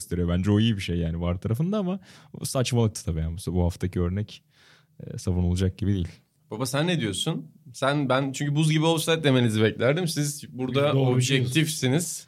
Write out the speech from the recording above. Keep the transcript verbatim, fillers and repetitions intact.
gösteriyor. Bence o iyi bir şey yani var tarafında ama saçmalıktı tabii yani bu haftaki örnek e, savunulacak gibi değil. Baba sen ne diyorsun? Sen ben çünkü buz gibi offside demenizi beklerdim. Siz burada objektifsiniz.